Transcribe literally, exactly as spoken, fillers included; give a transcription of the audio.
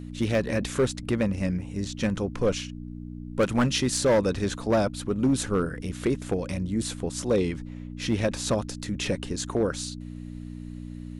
She had at first given him his gentle push, but when she saw that his collapse would lose her a faithful and useful slave, she had sought to check his course.